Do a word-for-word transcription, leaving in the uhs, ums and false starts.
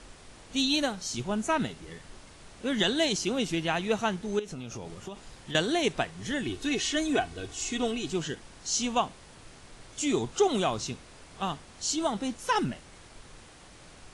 第一呢，喜欢赞美别人。因为人类行为学家约翰·杜威曾经说过，说人类本质里最深远的驱动力就是希望具有重要性啊，希望被赞美。